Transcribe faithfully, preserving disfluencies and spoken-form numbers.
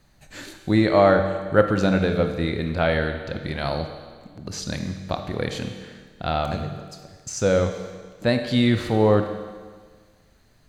We are representative of the entire W N L listening population. Um, I think that's fair. So thank you for